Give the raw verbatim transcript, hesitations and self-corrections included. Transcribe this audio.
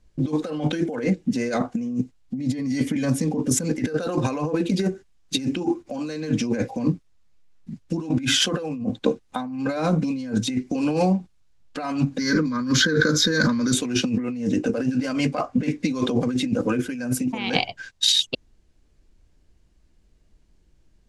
দোক্তার মতোই পড়ে যে আপনি নিজে নিজে ফ্রিল্যান্সিং করতেছেন। এটা তারও ভালো হবে কি যে যেহেতু অনলাইনের যুগ, এখন পুরো বিশ্বটা উন্মুক্ত, আমরা দুনিয়ার যে কোনো প্রান্তের মানুষের কাছে আমাদের সলিউশন গুলো নিয়ে যেতে পারি। যদি আমি ব্যক্তিগতভাবে চিন্তা করি ফ্রিল্যান্সিং করলে